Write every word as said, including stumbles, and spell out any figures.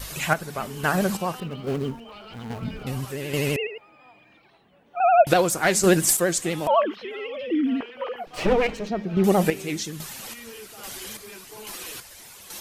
It happened about nine o'clock in the morning, um, and then that was Isolated's first game. Can't wait for something new on vacation.